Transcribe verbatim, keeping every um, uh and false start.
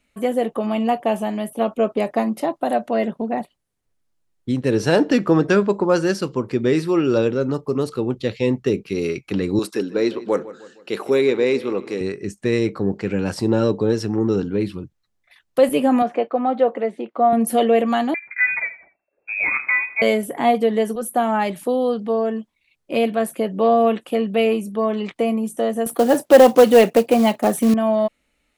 de hacer como en la casa nuestra propia cancha para poder jugar. Interesante, comentame un poco más de eso, porque béisbol, la verdad, no conozco a mucha gente que, que le guste el béisbol, bueno, que juegue béisbol o que esté como que relacionado con ese mundo del béisbol. Pues digamos que como yo crecí con solo hermanos, pues a ellos les gustaba el fútbol, el basquetbol, que el béisbol, el tenis, todas esas cosas, pero pues yo de pequeña casi no